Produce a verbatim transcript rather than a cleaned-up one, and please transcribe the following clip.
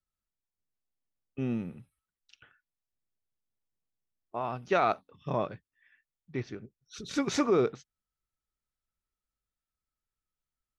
うん。あー、じゃあ、はい。ですよね。す、すぐ、すぐ、